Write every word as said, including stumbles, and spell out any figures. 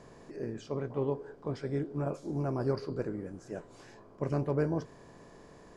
eh, sobre todo conseguir una, una mayor supervivencia. Por tanto, vemos